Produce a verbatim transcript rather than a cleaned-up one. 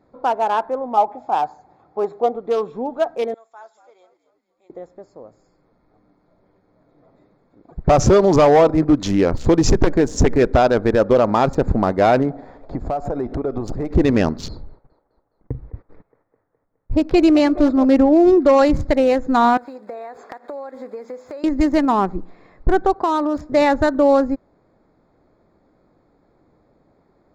pagará pelo mal que faz, pois quando Deus julga, ele não faz diferença entre as pessoas. Passamos à ordem do dia. Solicita a secretária, a vereadora Márcia Fumagalli, que faça a leitura dos requerimentos. Requerimentos número um, dois, três, nove, dez, quatorze, dezesseis, dezenove. Protocolos dez a doze.